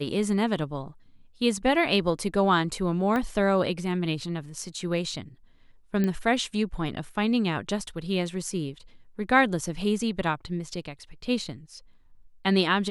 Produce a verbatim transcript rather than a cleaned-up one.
is inevitable, he is better able to go on to a more thorough examination of the situation, from the fresh viewpoint of finding out just what he has received, regardless of hazy but optimistic expectations, and the object